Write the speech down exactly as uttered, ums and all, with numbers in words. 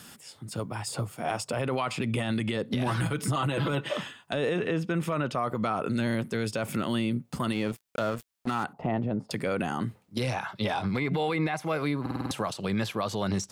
this one's so, so fast. I had to watch it again to get yeah. more notes on it, but it, it's been fun to talk about. And there, there was definitely plenty of, of not tangents to go down. Yeah. Yeah. We, well, we, that's what we miss Russell. We miss Russell and his